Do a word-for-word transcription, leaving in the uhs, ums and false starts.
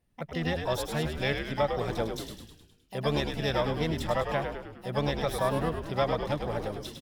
ପାଟିରେ ଅସ୍ଥାୟୀ ପ୍ଲେଟ୍ ଥିବା କୁହାଯାଉଛି ଏବଂ ଏଥିରେ ରଙ୍ଗୀନ ଝରକା ଏବଂ ଏକ ସନରୁଫ୍ ଥିବା ମଧ୍ୟ କୁହାଯାଉଛି।